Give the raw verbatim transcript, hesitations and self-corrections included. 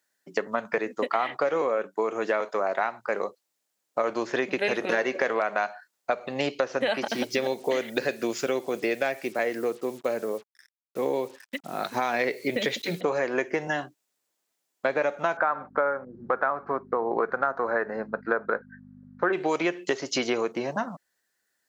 जब मन करे तो काम करो और बोर हो जाओ तो आराम करो, और दूसरे की खरीदारी करवाना, अपनी पसंद की चीजों को दूसरों को देना कि भाई लो तुम पहनो। तो हाँ इंटरेस्टिंग तो है, लेकिन अगर अपना काम का बताऊं तो तो उतना तो है नहीं, मतलब थोड़ी बोरियत जैसी चीजें होती है ना।